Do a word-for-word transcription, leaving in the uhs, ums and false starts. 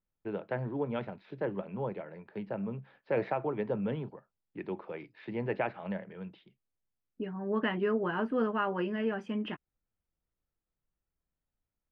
是的，但是如果你要想吃再软糯一点的，你可以再焖，在砂锅里面再焖一会儿，也都可以，时间再加长点儿也没问题。行，我感觉我要做的话，我应该要先炸。